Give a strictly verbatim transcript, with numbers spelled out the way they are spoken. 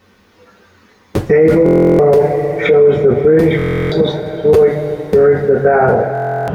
The table below shows the British vessels deployed during the battle.